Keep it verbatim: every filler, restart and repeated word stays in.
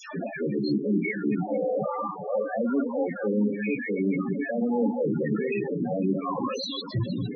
Agricultural